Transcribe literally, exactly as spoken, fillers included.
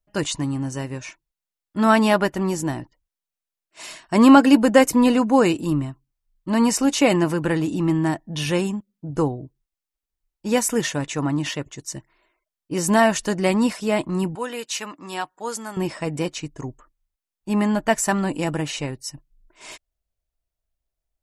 точно не назовешь. Но они об этом не знают. Они могли бы дать мне любое имя, но не случайно выбрали именно Джейн Доу. Я слышу, о чем они шепчутся, и знаю, что для них я не более чем неопознанный ходячий труп. Именно так со мной и обращаются.